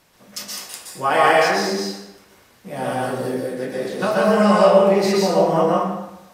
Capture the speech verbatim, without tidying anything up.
Y-axis. Yeah, there's nothing wrong with a piece of aluminum.